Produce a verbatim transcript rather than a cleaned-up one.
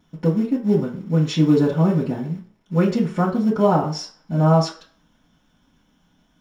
But the wicked woman, when she was at home again, went in front of the glass and asked,